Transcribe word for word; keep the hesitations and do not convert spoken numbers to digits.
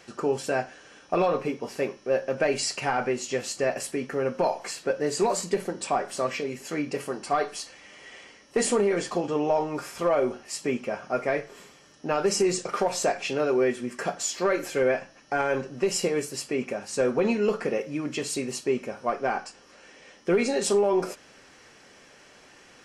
Of course, uh, a lot of people think that a bass cab is just uh, a speaker in a box, but there's lots of different types. I'll show you three different types. This one here is called a long throw speaker, okay? Now this is a cross section, in other words, we've cut straight through it, and this here is the speaker. So when you look at it, you would just see the speaker like that. The reason it's a long th